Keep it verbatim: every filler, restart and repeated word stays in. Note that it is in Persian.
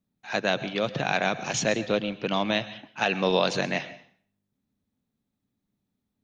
ادبیات عرب اثری داریم به نام الموازنه.